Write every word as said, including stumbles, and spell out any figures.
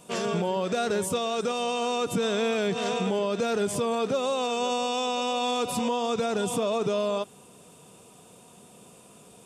مادر سادات مادر سادات مادر سادات